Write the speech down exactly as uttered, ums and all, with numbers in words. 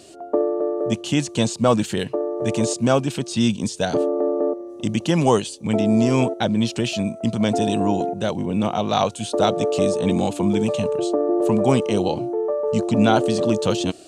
The kids can smell the fear. They can smell the fatigue in staff. It became worse when the new administration implemented a rule that we were not allowed to stop the kids anymore from leaving campus, from going AWOL. You could not physically touch them.